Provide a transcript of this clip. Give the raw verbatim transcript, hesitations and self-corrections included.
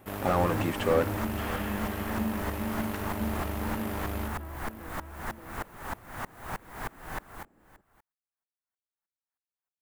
I don't want to give to it.